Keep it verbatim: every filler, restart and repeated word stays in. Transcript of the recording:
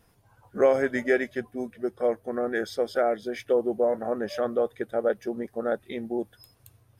راه دیگری که دوگ به کارکنان احساس ارزش داد و به آنها نشان داد که توجه می‌کند این بود